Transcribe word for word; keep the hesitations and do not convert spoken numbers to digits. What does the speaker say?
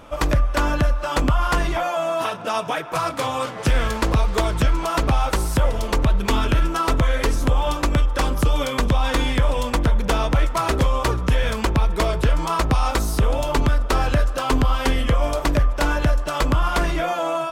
Давай погодим, погодим обо всем. Подмалим на весь лон, мы танцуем вдвоем. Так давай погодим, погодим обо всем.